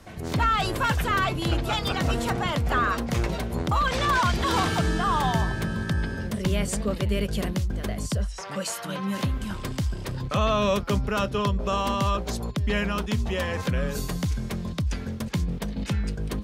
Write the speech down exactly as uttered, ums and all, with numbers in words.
Dai, forza Ivy, tieni la bici aperta! Oh no, no, no! Riesco a vedere chiaramente adesso. Questo è il mio regno. Oh, ho comprato un box pieno di pietre.